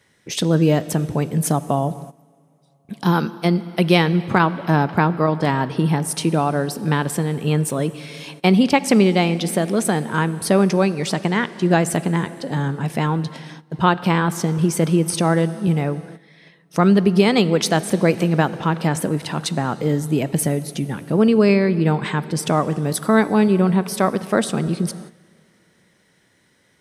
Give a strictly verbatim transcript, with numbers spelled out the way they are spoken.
to Olivia at some point in softball. Um, and again, proud uh, proud girl dad. He has two daughters, Madison and Ansley. And he texted me today and just said, listen, I'm so enjoying your second act, you guys' second act. Um, I found the podcast, and he said he had started, you know, from the beginning, which that's the great thing about the podcast that we've talked about, is the episodes do not go anywhere. You don't have to start with the most current one. You don't have to start with the first one. You can